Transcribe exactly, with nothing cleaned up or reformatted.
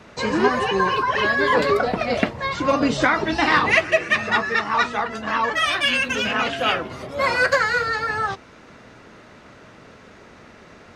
She's homeschooled. She's gonna be sharp in the house. Sharp in the house, sharp in the house, in the house sharp.